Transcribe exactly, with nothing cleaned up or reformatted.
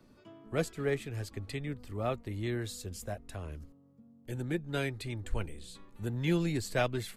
Restoration has continued throughout the years since that time. In the mid nineteen twenties, the newly established